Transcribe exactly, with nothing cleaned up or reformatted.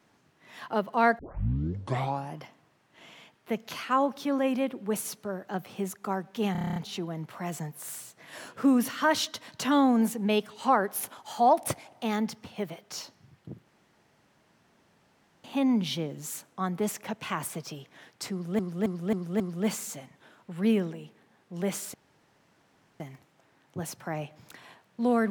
of our God, the calculated whisper of his gargantuan presence, whose hushed tones make hearts halt and pivot, hinges on this capacity to li- li- li- li- listen, really listen. Let's pray. Lord,